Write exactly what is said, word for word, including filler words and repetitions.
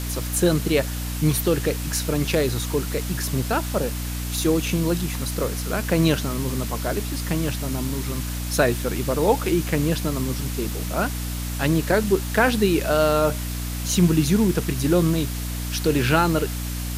в центре не столько X-франчайза, сколько X-метафоры, все очень логично строится, да? Конечно, нам нужен Апокалипсис, конечно, нам нужен Сайфер и Варлок, и, конечно, нам нужен Кейбл, да? Они как бы... Каждый э, символизирует определенный, что ли, жанр